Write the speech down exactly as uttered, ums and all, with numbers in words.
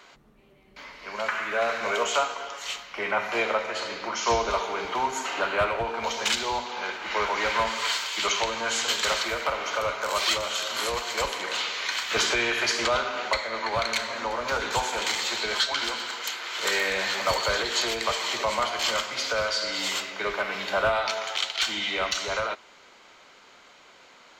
Una actividad novedosa que nace gracias al impulso de la juventud y al diálogo que hemos tenido el equipo de gobierno y los jóvenes de la ciudad para buscar alternativas de ocio. Este festival va a tener lugar en Logroño del doce al diecisiete de julio. Eh, en la Gota de Leche participan más de cien artistas y creo que amenizará y ampliará la